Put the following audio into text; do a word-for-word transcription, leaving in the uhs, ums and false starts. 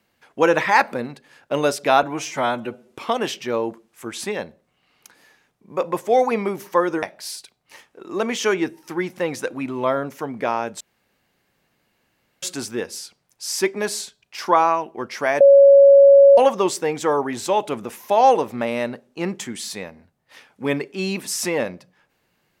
what had happened unless God was trying to punish Job for sin. But before we move further next, let me show you three things that we learn from God's. First is this: sickness, trial, or tragedy. All of those things are a result of the fall of man into sin. When Eve sinned,